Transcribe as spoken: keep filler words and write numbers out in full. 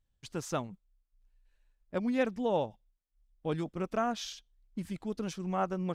estação. A mulher de Ló olhou para trás e ficou transformada numa